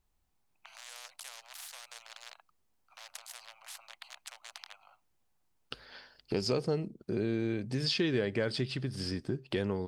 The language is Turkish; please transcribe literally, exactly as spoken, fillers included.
Ya kabus sahneleri zaten sezon başındaki çok etkiledi. Ya zaten e, dizi şeydi, yani gerçekçi bir diziydi genel